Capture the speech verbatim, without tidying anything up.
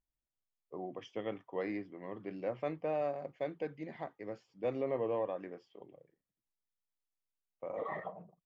وبشتغل كويس بما يرضي الله. فانت فانت اديني حقي بس، ده اللي انا بدور عليه بس والله. ف...